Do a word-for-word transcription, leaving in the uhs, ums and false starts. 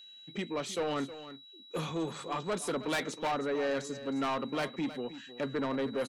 people are showing, oh, I was about to say the blackest part of their asses, but no, the black people have been on their best